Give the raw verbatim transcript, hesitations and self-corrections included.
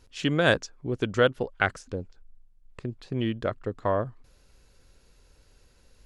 She met with a dreadful accident, continued Doctor Carr.